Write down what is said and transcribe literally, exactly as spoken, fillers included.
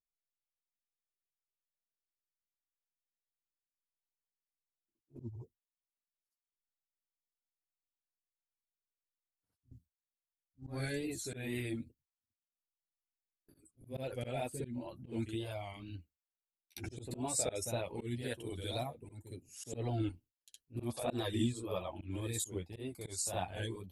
Oui, c'est voilà, voilà, absolument. Donc il y a euh, justement ça, ça aurait dû être au-delà. Donc selon notre analyse, voilà, on aurait souhaité que ça aille